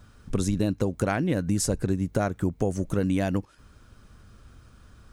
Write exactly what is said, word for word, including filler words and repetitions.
O presidente da Ucrânia disse acreditar que o povo ucraniano